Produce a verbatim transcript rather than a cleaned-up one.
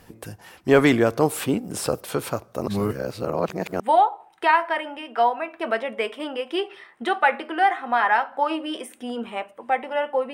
Men jag vill ju att de finns, att författarna वो क्या करेंगे, गवर्नमेंट के बजट देखेंगे कि जो पर्टिकुलर हमारा कोई भी स्कीम है, पर्टिकुलर कोई भी